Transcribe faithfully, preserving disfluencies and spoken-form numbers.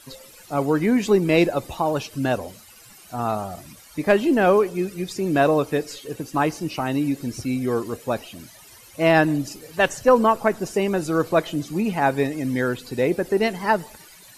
uh, were usually made of polished metal. Uh, because, you know, you, you've seen metal, if it's, if it's nice and shiny, you can see your reflection. And that's still not quite the same as the reflections we have in, in mirrors today, but they didn't have